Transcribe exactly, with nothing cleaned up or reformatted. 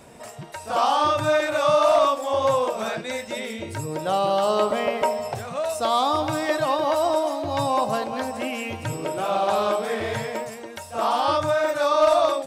सावरो मोहन जी झुलावे, सावरो मोहन जी झुलावे, सावरो